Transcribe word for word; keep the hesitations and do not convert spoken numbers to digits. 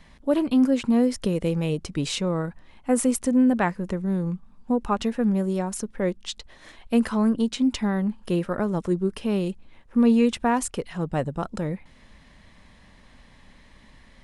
What an English nosegay they made, to be sure, as they stood in the back of the room, while paterfamilias approached, and calling each in turn, gave her a lovely bouquet from a huge basket held by the butler.